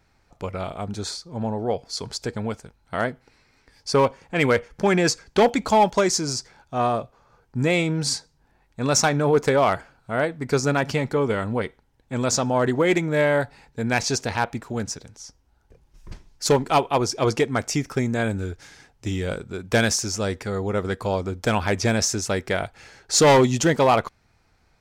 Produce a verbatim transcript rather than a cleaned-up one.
But uh, I'm just, I'm on a roll, so I'm sticking with it, all right? So anyway, point is, don't be calling places uh, names unless I know what they are, all right? Because then I can't go there and wait. Unless I'm already waiting there, then that's just a happy coincidence. So I, I was I was getting my teeth cleaned then, and the the uh, the dentist is like, or whatever they call it, the dental hygienist is like, uh, so you drink a lot of